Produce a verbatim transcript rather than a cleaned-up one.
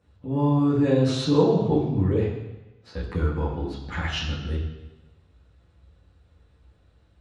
"Oh, they're so hungry," said Gobobbles passionately.